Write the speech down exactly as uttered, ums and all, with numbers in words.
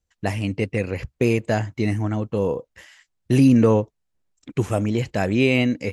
la gente te respeta, tienes un auto lindo, tu familia está bien,